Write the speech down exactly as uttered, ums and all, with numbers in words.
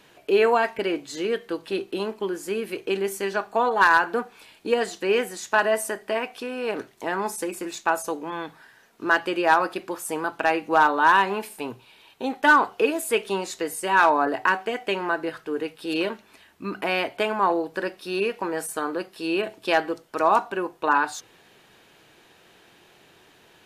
Eu acredito que, inclusive, ele seja colado e às vezes parece até que, eu não sei se eles passam algum material aqui por cima para igualar, enfim. Então, esse aqui em especial, olha, até tem uma abertura aqui, é, tem uma outra aqui, começando aqui, que é do próprio plástico.